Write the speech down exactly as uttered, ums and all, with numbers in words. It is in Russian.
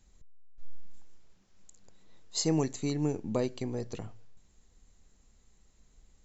все мультфильмы байки мэтра